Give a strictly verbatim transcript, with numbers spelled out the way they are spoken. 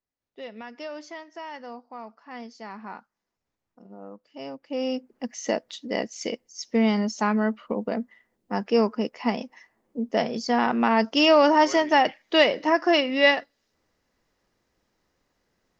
对，McGill 现在的话，我看一下哈。呃，OK OK accept that's it experience summer program。McGill 可以看一眼。你等一下，McGill 他现在对他可以约。